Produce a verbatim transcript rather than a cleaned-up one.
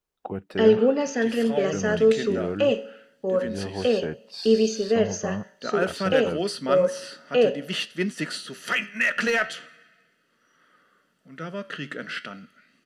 Quater Algunas han die Frau reemplazado die su Kinder. E por numéro E sept y viceversa. Der Alpha der Großmanns hatte die Wicht winzigst zu Feinden erklärt. Und da war Krieg entstanden.